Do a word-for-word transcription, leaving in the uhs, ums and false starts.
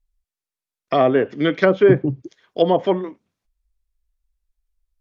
Härligt. Nu kanske, om man får